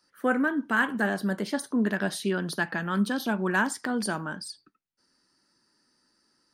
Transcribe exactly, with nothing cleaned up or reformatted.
Formen part de les mateixes congregacions de canonges regulars que els homes.